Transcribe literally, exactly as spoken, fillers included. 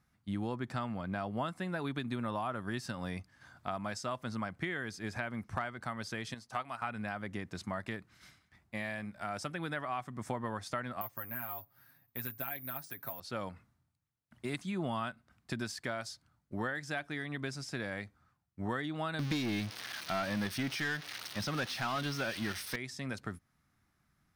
You will become one. Now, one thing that we've been doing a lot of recently, uh, myself and some of my peers, is having private conversations, talking about how to navigate this market. And uh, something we've never offered before, but we're starting to offer now, is a diagnostic call. So if you want to discuss where exactly you're in your business today, where you want to be uh, in the future, and some of the challenges that you're facing that's pre-